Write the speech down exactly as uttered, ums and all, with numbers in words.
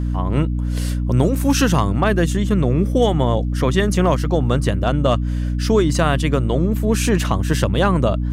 农夫市场卖的是一些农货吗？首先请老师给我们简单的说一下这个农夫市场是什么样的。